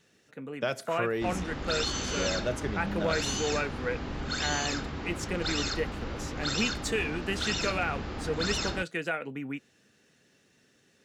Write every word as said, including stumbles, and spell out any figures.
I can believe that's it. five hundred persons. Yeah, that's going to be Hacker Waves all over it, and it's going to be ridiculous. And week two, this should go out. So when this podcast goes out, it'll be week